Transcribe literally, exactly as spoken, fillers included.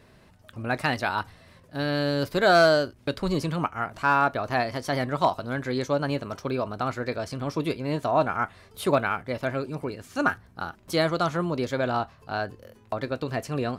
我们来看一下啊，呃，随着通信行程码它表态它下线之后，很多人质疑说，那你怎么处理我们当时这个行程数据？因为你走到哪儿去过哪儿，这也算是用户隐私嘛啊。既然说当时目的是为了呃搞这个动态清零，